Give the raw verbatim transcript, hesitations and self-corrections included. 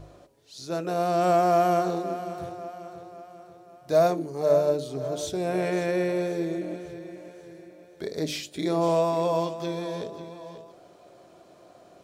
زنند دم از حسین به اشتیاق